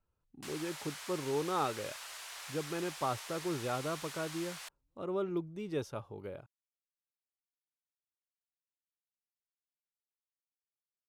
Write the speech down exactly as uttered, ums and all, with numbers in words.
मुझे खुद पर रोना आ गया जब मैंने पास्ता को ज़्यादा पका दिया और वह लुगदी जैसा हो गया।